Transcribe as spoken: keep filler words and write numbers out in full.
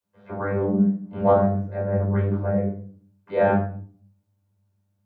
through once and then reclaim. Yeah.